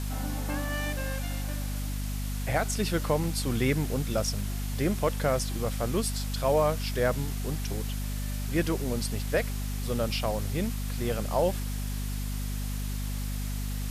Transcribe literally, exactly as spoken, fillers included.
Herzlich willkommen zu Leben und Lassen, dem Podcast über Verlust, Trauer, Sterben und Tod. Wir ducken uns nicht weg, sondern schauen hin, klären auf